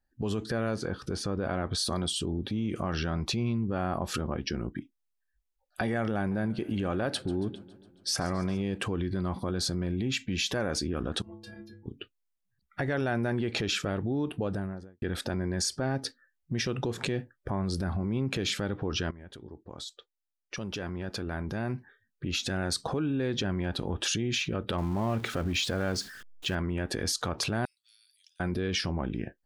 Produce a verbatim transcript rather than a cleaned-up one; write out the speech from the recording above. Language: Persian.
بزرگتر از اقتصاد عربستان سعودی، آرژانتین و آفریقای جنوبی. اگر لندن که ایالت بود، سرانه تولید ناخالص ملیش بیشتر از ایالات متحده بود. اگر لندن یک کشور بود، با در نظر گرفتن نسبت، میشد گفت که پانزدهمین کشور پرجمعیت اروپا است. چون جمعیت لندن بیشتر از کل جمعیت اتریش یا دانمارک و بیشتر از جمعیت اسکاتلند شمالیه.